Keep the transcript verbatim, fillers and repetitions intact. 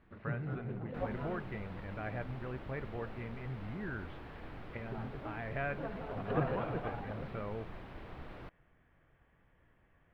friends, and we played a board game, and I hadn't really played a board game in years, and I had a lot of fun with it, and so